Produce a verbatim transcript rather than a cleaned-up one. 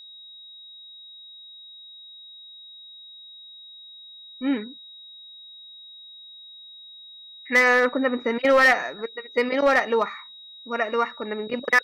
إمم. إحنا كنا بنسميه ورق كنا بنسميه ورق لوح، ورق لوح كنا بنجيبه